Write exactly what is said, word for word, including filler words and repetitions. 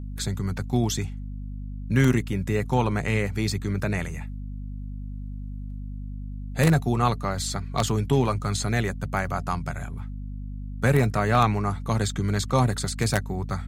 yhdeksänkymmentäkuusi, Nyyrikintie kolme E viisikymmentäneljä. Heinäkuun alkaessa asuin Tuulan kanssa neljättä päivää Tampereella. Perjantai-aamuna kahdeskymmeneskahdeksas kesäkuuta